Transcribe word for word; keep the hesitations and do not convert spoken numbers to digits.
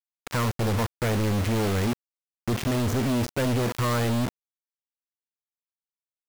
Council of Australian Jewellery, which means that you spend your time